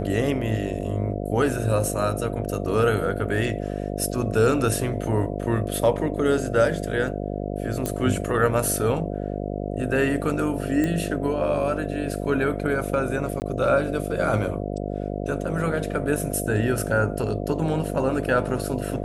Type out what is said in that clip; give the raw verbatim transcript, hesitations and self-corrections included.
game, em coisas relacionadas ao computador. Eu acabei estudando, assim, por, por, só por curiosidade, tá ligado? Fiz uns cursos de programação. E daí, quando eu vi, chegou a hora de escolher o que eu ia fazer na faculdade. Daí eu falei, ah, meu, tentar me jogar de cabeça nisso daí. Os caras, to, todo mundo falando que é a profissão do futuro.